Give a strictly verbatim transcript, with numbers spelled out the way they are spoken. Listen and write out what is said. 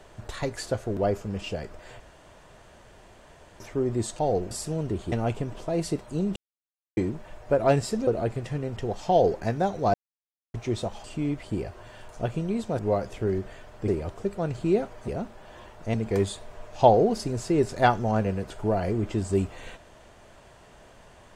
take stuff away from the shape through this hole cylinder here, and I can place it into, but instead of it I can turn it into a hole, and that way I produce a cube here. I can use my right through the, I'll click on here, here, and it goes hole, so you can see it's outlined and it's grey, which is the